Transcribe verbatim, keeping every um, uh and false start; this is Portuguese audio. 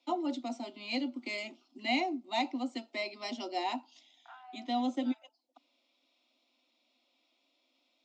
não vou te passar o dinheiro, porque, né, vai que você pega e vai jogar. Então, você me